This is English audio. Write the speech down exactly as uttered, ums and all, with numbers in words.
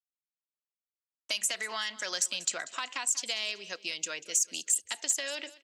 Thanks, everyone, for listening to our podcast today. We hope you enjoyed this week's episode.